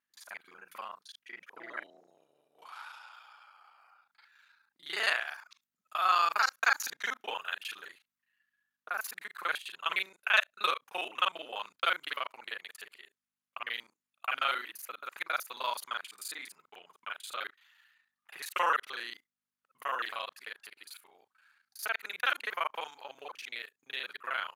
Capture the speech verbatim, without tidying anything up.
Thank you in advance, Ginger. Yeah, uh, that, that's a good one, actually. That's a good question. I mean, uh, look, Paul, number one, don't give up on getting a ticket. I mean, I know it's the, I think that's the last match of the season, the Bournemouth match, so historically, very hard to get tickets for. Secondly, don't give up on, on watching it near the ground.